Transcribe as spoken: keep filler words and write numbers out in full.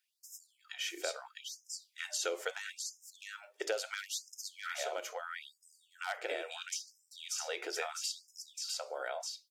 issues. Federal issues. And so for that, you know, it doesn't matter so much where I'm not going to easily because it's somewhere else.